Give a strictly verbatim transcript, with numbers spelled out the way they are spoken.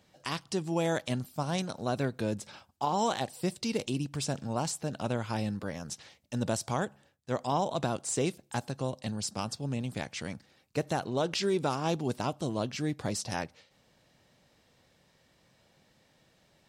activewear, and fine leather goods, all at fifty to eighty percent less than other high-end brands. And the best part? They're all about safe, ethical, and responsible manufacturing. Get that luxury vibe without the luxury price tag.